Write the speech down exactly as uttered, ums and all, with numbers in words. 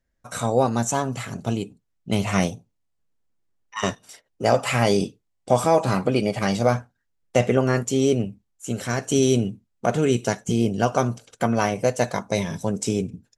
เขาอะมาสร้างฐานผลิตในไทยอ่ะแล้วไทยพอเข้าฐานผลิตในไทยใช่ป่ะแต่เป็นโรงงานจีนสินค้าจีนวัตถุดิบจากจีนแล้วกำกำไรก็จะกลับไปหาคนจีน